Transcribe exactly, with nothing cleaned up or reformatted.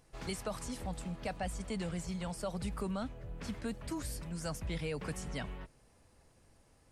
Les sportifs ont une capacité de résilience hors du commun qui peut tous nous inspirer au quotidien.